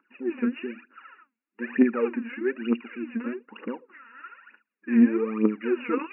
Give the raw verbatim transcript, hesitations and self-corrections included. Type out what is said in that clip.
d'essayer d'arrêter de fumer, déjà ça fait aussi pour ça. Et euh, bien sûr,